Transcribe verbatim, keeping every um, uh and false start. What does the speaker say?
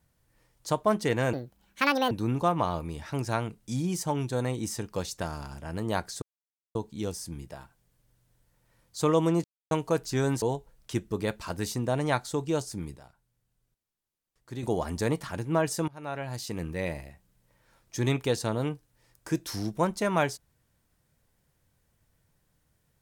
첫 번째는 하나님의 눈과 마음이 항상 이 성전에 있을 것이다 라는 약속이었습니다. 솔로몬이 정껏 지은 소 기쁘게 받으신다는 약속이었습니다. 그리고 완전히 다른 말씀 하나를 하시는데 주님께서는 그 두 번째 말씀